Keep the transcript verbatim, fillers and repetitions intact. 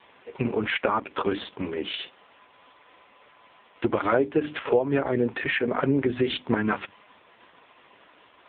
und Stab trösten mich. Du bereitest vor mir einen Tisch im Angesicht meiner